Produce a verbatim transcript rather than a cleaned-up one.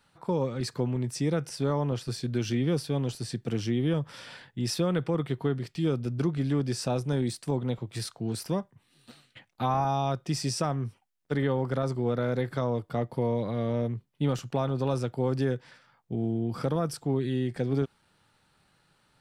Kako iskomunicirati sve ono što si doživio, sve ono što si preživio i sve one poruke koje bih htio da drugi ljudi saznaju iz tvog nekog iskustva. A ti si sam prije ovog razgovora rekao kako uh, imaš u planu dolazak ovdje u Hrvatsku i kad budeš